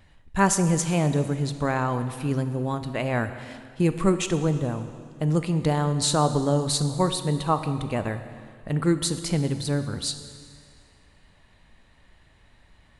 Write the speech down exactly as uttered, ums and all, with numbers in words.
Passing his hand over his brow and feeling the want of air, he approached a window, and looking down saw below some horsemen talking together, and groups of timid observers.